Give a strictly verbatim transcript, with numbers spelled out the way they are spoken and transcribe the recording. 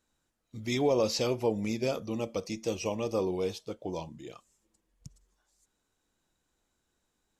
Viu a la selva humida d'una petita zona de l'oest de Colòmbia.